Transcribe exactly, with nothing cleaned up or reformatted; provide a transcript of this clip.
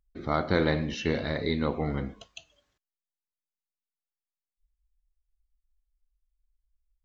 Vaterländische Erinnerungen.